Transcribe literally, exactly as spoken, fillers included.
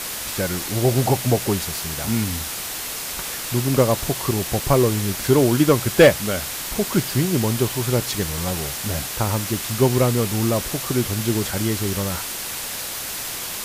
피자를 우걱우걱 먹고 있었습니다. 음. 누군가가 포크로 버팔로윙을 들어 올리던 그때 네. 포크 주인이 먼저 소스라치게 놀라고 네. 다 함께 기겁을 하며 놀라 포크를 던지고 자리에서 일어나